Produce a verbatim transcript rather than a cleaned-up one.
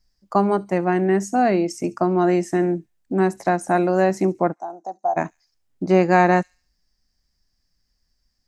cómo te va en eso y si, como dicen, nuestra salud es importante para llegar a